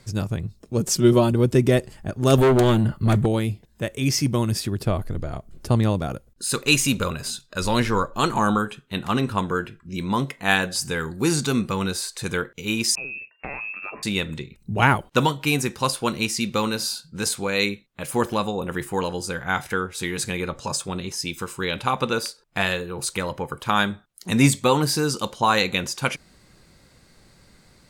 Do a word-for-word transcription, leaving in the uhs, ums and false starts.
There's nothing. Let's move on to what they get at level one, my boy. That A C bonus you were talking about. Tell me all about it. So A C bonus. As long as you are unarmored and unencumbered, the monk adds their wisdom bonus to their A C M D. Wow. The monk gains a plus one A C bonus this way at fourth level and every four levels thereafter. So you're just going to get a plus one A C for free on top of this. And it'll scale up over time. And these bonuses apply against touch